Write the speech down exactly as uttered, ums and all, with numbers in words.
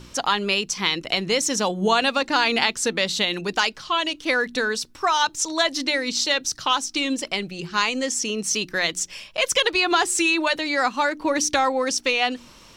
on May tenth, and this is a one-of-a-kind exhibition with iconic characters, props, legendary ships, costumes, and behind-the-scenes secrets. It's going to be a must-see whether you're a hardcore Star Wars fan